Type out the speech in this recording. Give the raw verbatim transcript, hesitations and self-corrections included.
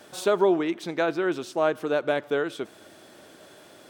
several weeks, and guys, there is a slide for that back there, so